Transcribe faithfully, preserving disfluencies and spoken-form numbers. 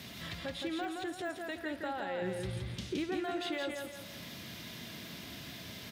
But she must just have thicker thighs, even though she has